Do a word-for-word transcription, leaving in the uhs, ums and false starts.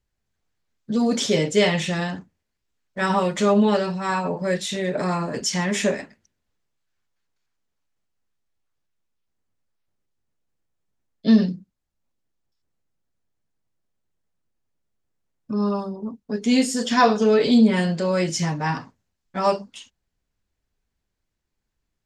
撸铁健身，然后周末的话我会去呃潜水。嗯嗯，我第一次差不多一年多以前吧，然后